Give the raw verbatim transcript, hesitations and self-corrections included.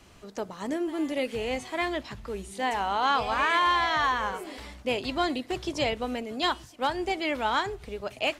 부터 많은 분들에게 사랑을 받고 있어요. 와! 네, 이번 리패키지 앨범에는요, Run Devil Run, 그리고 액